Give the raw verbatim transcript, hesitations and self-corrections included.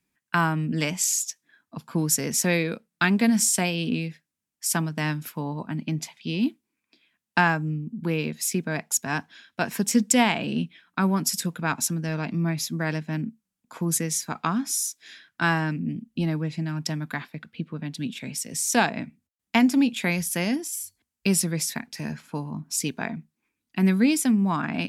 um, list of courses. So I'm going to save some of them for an interview um, with SIBO Expert. But for today, I want to talk about some of the like most relevant causes for us, um, you know, within our demographic of people with endometriosis. So endometriosis is a risk factor for SIBO. And the reason why